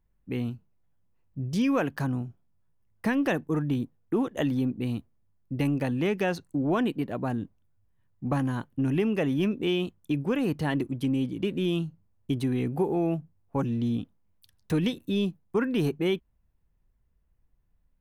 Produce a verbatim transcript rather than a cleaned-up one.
ɓe diwal Kano kangal ɓurdi ɗuɗal yimɓe dengal Lagos woni ɗiɗaɓal bana no limgal yimɓe e gure hitande ujineji ɗiɗi e joweego'o holli to liƴƴi ɓurdi heɓeeki